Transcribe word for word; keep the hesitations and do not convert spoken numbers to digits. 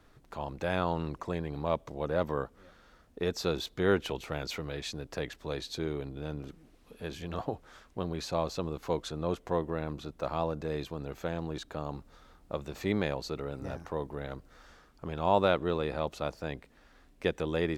calm down, cleaning them up, whatever. It's a spiritual transformation that takes place too. And then, as you know, when we saw some of the folks in those programs at the holidays, when their families come, of the females that are in yeah. that program, I mean, all that really helps, I think, get the ladies